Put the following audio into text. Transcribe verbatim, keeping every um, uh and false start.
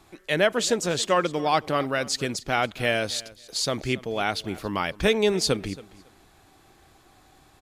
And ever since I started the Locked On Redskins podcast, some people ask me for my opinion, some people